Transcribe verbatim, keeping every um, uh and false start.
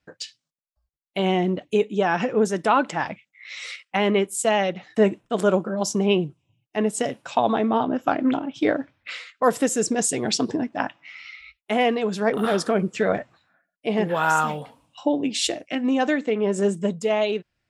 And it, yeah, it was a dog tag. And it said the, the little girl's name. And it said, call my mom if I'm not here, or if this is missing or something like that. And it was right when I was going through it. And wow. I was like, holy shit. And the other thing is, is the day